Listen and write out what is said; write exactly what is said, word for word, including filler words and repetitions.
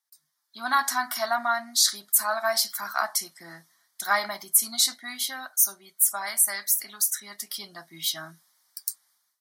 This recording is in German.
Jonathan Kellermann schrieb zahlreiche Fachartikel, drei medizinische Bücher sowie zwei selbst illustrierte Kinderbücher.